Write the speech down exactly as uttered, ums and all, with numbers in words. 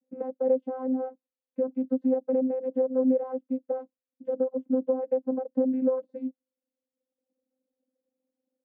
मैं परेशान हाँ क्योंकि तुसी अपने मैनेजर ਨੂੰ ਨਿਰਾਸ਼ ਕੀਤਾ ਜਦੋਂ ਉਸਨੂੰ ਤੁਹਾਡੇ ਸਮਰਥਨ ਦੀ ਲੋੜ ਸੀ।